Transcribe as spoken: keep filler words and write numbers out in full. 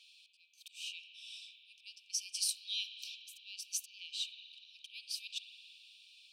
Ребята, вы сойдите с ума, оставаясь настоящим. Герой не свечен.